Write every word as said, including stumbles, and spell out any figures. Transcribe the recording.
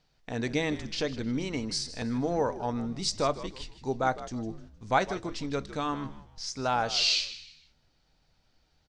And again, to check the meanings and more on this topic, go back to vital coaching dot com slash